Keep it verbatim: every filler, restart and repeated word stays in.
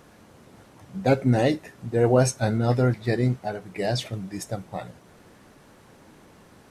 That night, there was another jetting out of gas from a distant planet.